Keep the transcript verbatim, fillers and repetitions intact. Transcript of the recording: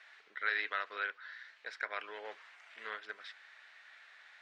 ready para poder escapar luego no es demasiado.